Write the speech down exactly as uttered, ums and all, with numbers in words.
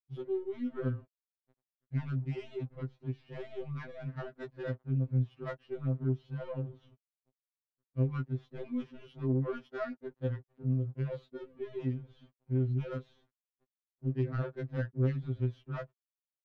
the believer. And B, it puts to shame that architect in the construction of her cells. But what distinguishes the worst architect from the best of these is this: that the architect raises his structure